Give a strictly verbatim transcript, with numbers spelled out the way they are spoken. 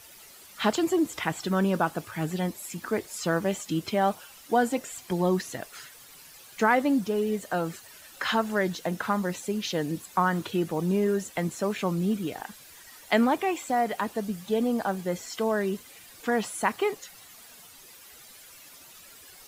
Hutchinson's testimony about the president's Secret Service detail was explosive, driving days of coverage and conversations on cable news and social media. And like I said at the beginning of this story, for a second,